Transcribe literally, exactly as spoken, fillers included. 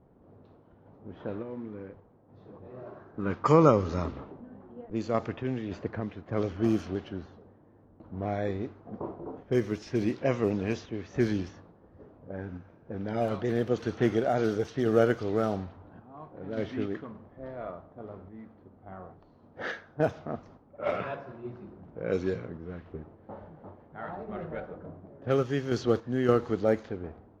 ושלום לכל העולם. These opportunities to come to Tel Aviv, which is my favorite city ever in the history of cities, and and now I've been able to take it out of the theoretical realm. How can actually we compare Tel Aviv to Paris? That's an easy one. Yes, yeah, exactly. Paris is much better. Tel Aviv is what New York would like to be.